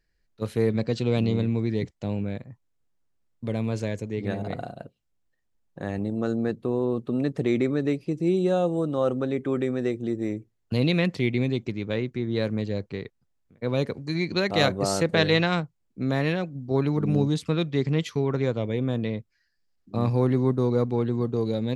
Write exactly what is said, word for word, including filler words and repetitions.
तो फिर मैं कहा चलो एनिमल हम्म, मूवी देखता हूँ मैं। बड़ा मज़ा आया था देखने में। यार एनिमल में तो तुमने थ्री डी में देखी थी या वो नॉर्मली टू डी में देख ली थी? नहीं नहीं, मैंने थ्री डी में देखी थी भाई, पीवीआर में जाके। मैं भाई क्योंकि पता है क्या, क्या इससे बात है। पहले ना मैंने ना बॉलीवुड हम्म। मूवीज में तो देखने छोड़ दिया था भाई मैंने। हम्म। हॉलीवुड हो गया, बॉलीवुड हो गया, मैं